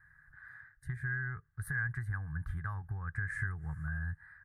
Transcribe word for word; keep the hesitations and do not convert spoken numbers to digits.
其实虽然之前我们提到过，这是我们